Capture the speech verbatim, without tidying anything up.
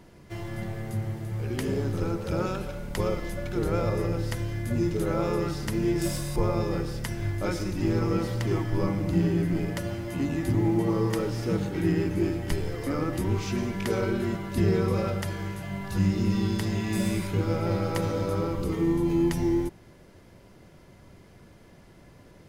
Лето так подкралось, не кралось, не спалось, а сиделась в теплом небе и не думалась о хлебе. Пела душенька, летела тихо.